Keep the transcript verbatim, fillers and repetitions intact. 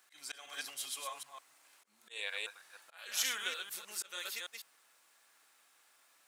que vous allez en prison ce soir. Merde. Jules, vous nous avez inquiétés.